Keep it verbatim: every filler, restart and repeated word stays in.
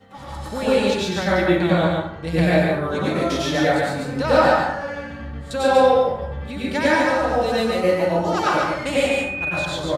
Queen, she's trying to become the head of her unit, she obviously done. So, you got the whole thing, and a lot of man,